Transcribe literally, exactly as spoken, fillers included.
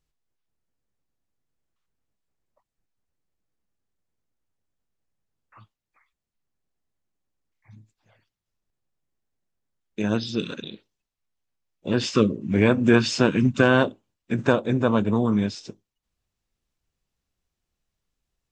يا اسطى، يا اسطى بجد يا اسطى، انت انت انت مجنون يا اسطى.